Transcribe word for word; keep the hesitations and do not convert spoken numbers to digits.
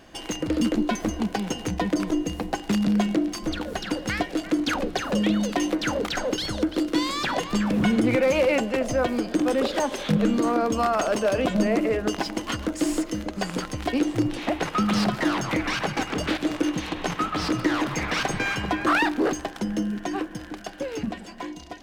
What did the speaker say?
Barışta